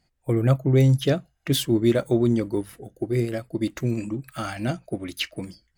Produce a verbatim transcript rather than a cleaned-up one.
Olunaku lw'enkya tusuubira obunnyogovu okubeera ku bitundu ana ku buli kikumi.